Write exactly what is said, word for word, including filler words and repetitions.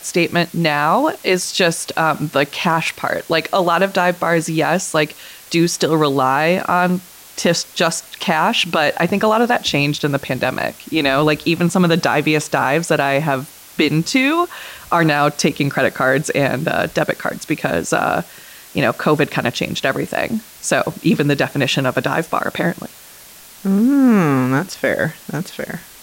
statement now is just um, the cash part. Like a lot of dive bars, yes, like do still rely on just just cash, but I think a lot of that changed in the pandemic. You know, like even some of the diviest dives that I have been to are now taking credit cards and uh, debit cards because, uh, you know, COVID kind of changed everything. So even the definition of a dive bar, apparently. Mm, that's fair. That's fair.